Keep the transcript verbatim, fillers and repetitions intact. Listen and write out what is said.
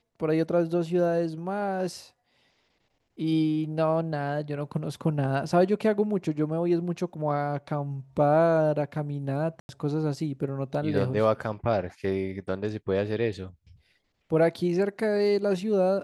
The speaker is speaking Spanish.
por ahí otras dos ciudades más. Y no, nada, yo no conozco nada. ¿Sabes yo qué hago mucho? Yo me voy es mucho como a acampar, a caminatas, cosas así, pero no tan ¿Y dónde va a lejos. acampar? ¿Qué, dónde se puede hacer eso? Por aquí cerca de la ciudad